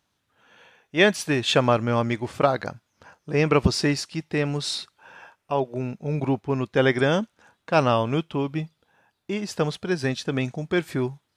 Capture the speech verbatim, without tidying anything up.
E antes de chamar meu amigo Fraga, lembro a vocês que temos algum, um grupo no Telegram, canal no YouTube e estamos presentes também com um perfil